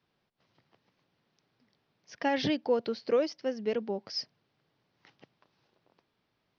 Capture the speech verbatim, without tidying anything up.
скажи код устройства sberbox